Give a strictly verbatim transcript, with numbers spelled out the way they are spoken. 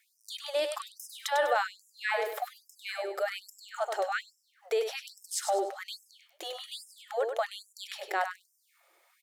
तिमीले कम्प्युटर वा mobile phone प्रयोग गरेको अथवा देखेको छौ भने तिमीले कीबोर्ड पनि देखेका